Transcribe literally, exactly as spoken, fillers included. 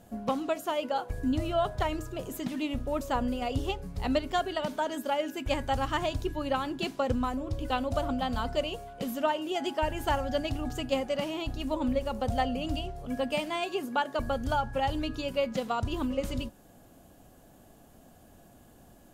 बम बरसाएगा। New York times में इससे जुड़ी रिपोर्ट सामने आई है। अमेरिका भी लगातार इजराइल से कहता रहा है कि वो ईरान के परमाणु ठिकानों पर हमला ना करे। इजरायली अधिकारी सार्वजनिक रूप से कहते रहे हैं कि वो हमले का बदला लेंगे। उनका कहना है कि इस बार का बदला अप्रैल में किए गए जवाबी हमले से भी